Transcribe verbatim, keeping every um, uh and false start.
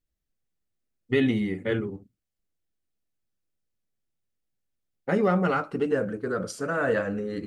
بيلي حلو. ايوه يا عم، لعبت بيلي قبل كده، بس انا يعني